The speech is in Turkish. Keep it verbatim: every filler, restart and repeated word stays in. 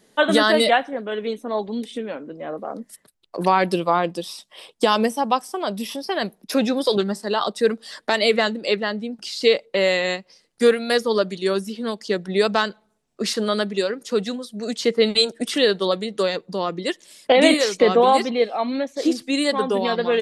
Arada mesela Yani gerçekten böyle bir insan olduğunu düşünmüyorum dünyada ben. vardır vardır. Ya mesela baksana, düşünsene, çocuğumuz olur mesela, atıyorum ben evlendim, evlendiğim kişi e, görünmez olabiliyor, zihin okuyabiliyor, ben ışınlanabiliyorum. Çocuğumuz bu üç yeteneğin üçüyle de doğabilir, doya- doğabilir. Evet Biriyle de işte doğabilir. doğabilir ama mesela Hiçbiriyle şu de an dünyada böyle doğamaz.